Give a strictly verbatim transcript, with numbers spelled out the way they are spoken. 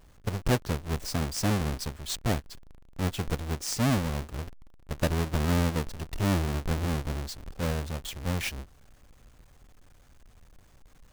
but he kept it with some semblance of respect, much of it had seemed no good, but that he had been unable to detain him within him of his employer's observation.